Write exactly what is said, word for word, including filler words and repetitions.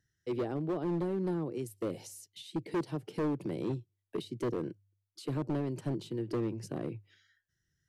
Yeah, and what I know now is this. She could have killed me, but she didn't. She had no intention of doing so.